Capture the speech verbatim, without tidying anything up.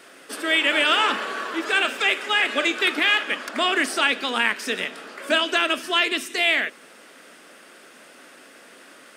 Street, I mean, oh, he's got a fake leg. What do you think happened? Motorcycle accident. Fell down a flight of stairs.